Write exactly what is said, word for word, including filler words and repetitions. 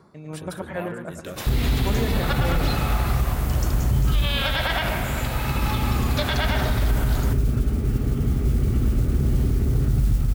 يعني منتخب حلو للاسف.